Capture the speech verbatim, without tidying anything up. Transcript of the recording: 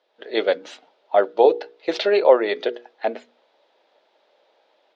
events are both history-oriented and